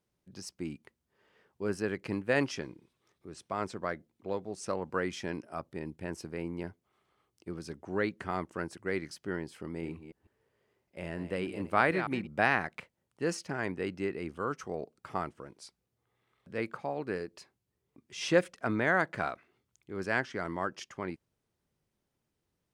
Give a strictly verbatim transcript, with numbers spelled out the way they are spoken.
to speak was at a convention. It was sponsored by Global Celebration up in Pennsylvania. It was a great conference, a great experience for me. And they invited me back. This time they did a virtual conference. They called it Shift America. It was actually on March twentieth.